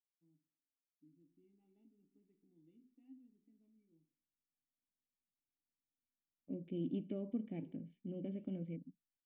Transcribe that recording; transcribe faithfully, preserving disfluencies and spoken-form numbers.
Oh, y se siguen hablando después de como veinte años de siendo amigos. Ok, y todo por cartas, nunca se conocieron.